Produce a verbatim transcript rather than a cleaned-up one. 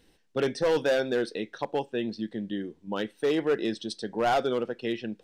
But until then, there's a couple things you can do. My favorite is just to grab the notification,